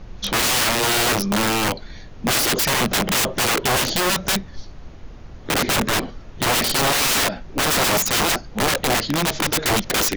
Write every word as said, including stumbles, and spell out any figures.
suaves, no, no se exhiben tan rápido. Imagínate, por ejemplo, imagina una sala, imagina una fruta kamikaze